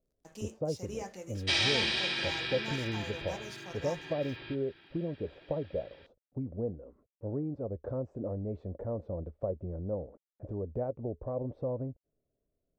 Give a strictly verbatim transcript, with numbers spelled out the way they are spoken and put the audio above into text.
Aquí sería que dispararan contra algunas aeronaves Jordan. Without fighting spirit, we don't just fight battles, we win them. Marines are the constant our nation counts on to fight the unknown, and through adaptable problem solving,